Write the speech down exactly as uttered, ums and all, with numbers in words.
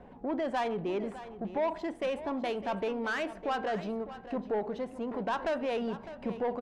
O design deles, o Poco G seis também tá bem mais quadradinho que o Poco G cinco. Dá pra ver aí que o Poco